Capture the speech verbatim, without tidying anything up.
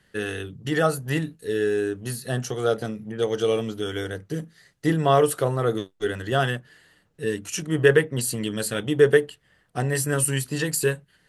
Ee, biraz dil e, biz en çok zaten bir de hocalarımız da öyle öğretti. Dil maruz kalınarak öğrenir. Yani e, küçük bir bebek misin gibi mesela bir bebek annesinden su isteyecekse